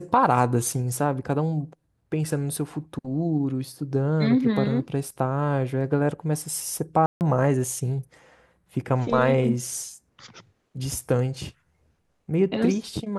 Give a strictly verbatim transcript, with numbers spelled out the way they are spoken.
separada, assim, sabe? Cada um pensando no seu futuro, estudando, preparando Uhum, para estágio. Aí a galera começa a se separar mais, assim, fica sim. mais distante. Meio Eu, triste,